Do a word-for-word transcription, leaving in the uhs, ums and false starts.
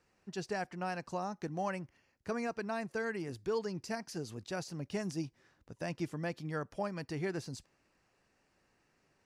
Just after nine o'clock. Good morning. Coming up at nine thirty is Building Texas with Justin McKenzie. But thank you for making your appointment to hear this. Ins-